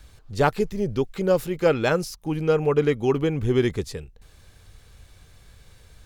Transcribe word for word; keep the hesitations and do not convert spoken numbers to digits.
যাকে তিনি দক্ষিণ আফ্রিকার ল্যান্স কুজনার মডেলে গড়বেন ভেবে রেখেছেন